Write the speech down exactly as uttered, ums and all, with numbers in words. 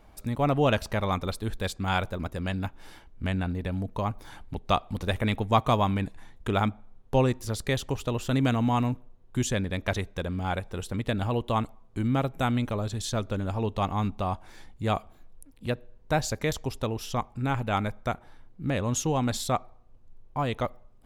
niin kuin aina vuodeksi kerrallaan tällaiset yhteiset määritelmät ja mennä, mennä niiden mukaan, mutta, mutta ehkä niin kuin vakavammin, kyllähän poliittisessa keskustelussa nimenomaan on kyse niiden käsitteiden määrittelystä, miten ne halutaan ymmärtää, minkälaisia sisältöjä niille halutaan antaa, ja, ja tässä keskustelussa nähdään, että meillä on Suomessa aika